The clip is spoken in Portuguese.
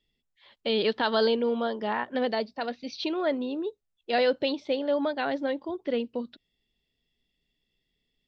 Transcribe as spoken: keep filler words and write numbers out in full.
É, eu tava lendo um mangá, na verdade, tava assistindo um anime, e aí eu pensei em ler o mangá, mas não encontrei em português.